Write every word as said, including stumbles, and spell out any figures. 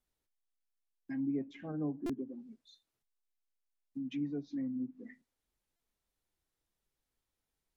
and the eternal good of others. In Jesus' name we pray.